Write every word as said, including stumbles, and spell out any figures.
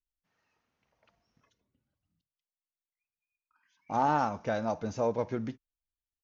Ah, ok, no, pensavo proprio il bicchiere.